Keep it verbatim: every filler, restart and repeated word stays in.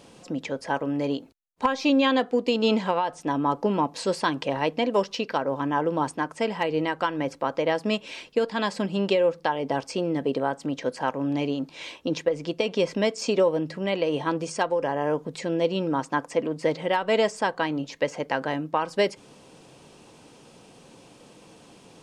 միջոցառումներին։ Փաշինյանը Պուտինին հղած նամակում ափսոսանք է հայտնել, որ չի կարողանալու մասնակցել հայրենական մեծ պատերազմի յոթանասունհինգերորդ տարեդարձին նվիրված միջոցառումներին։ Ինչպես գիտեք, ես մեծ սիրով ընդունել էի հանդիսավոր արարողություններին մասնակցելու ձեր հրավերը, սակայն ինչպես հետագայում պարզվեց,